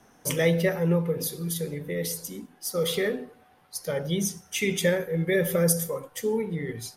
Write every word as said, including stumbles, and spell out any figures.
It is like an open-source university social studies tutor in Belfast for two years.